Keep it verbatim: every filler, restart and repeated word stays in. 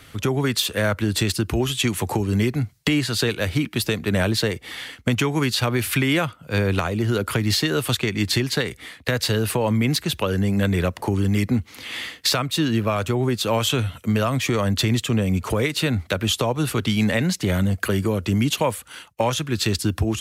Djokovic er blevet testet positiv for covid nitten. Det i sig selv er helt bestemt en ærlig sag. Men Djokovic har ved flere øh, lejligheder kritiseret forskellige tiltag, der er taget for at mindske spredningen af netop covid nitten. Samtidig var Djokovic også medarrangør af en tennisturnering i Kroatien, der blev stoppet, fordi en anden stjerne, Grigor Dimitrov, også blev testet positiv